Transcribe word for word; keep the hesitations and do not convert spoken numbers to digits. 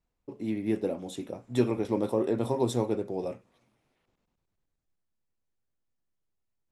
y vivir de la música. Yo creo que es lo mejor, el mejor consejo que te puedo dar.